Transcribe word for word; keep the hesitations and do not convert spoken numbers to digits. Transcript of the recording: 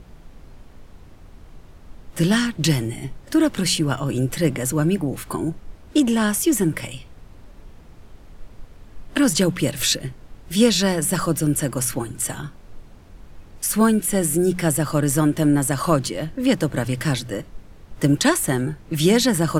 Dla Jenny, która prosiła o intrygę z łamigłówką, i dla Susan Kay. Rozdział pierwszy. Wieże zachodzącego słońca. Słońce znika za horyzontem na zachodzie, wie to prawie każdy. Tymczasem wieże zachodzącego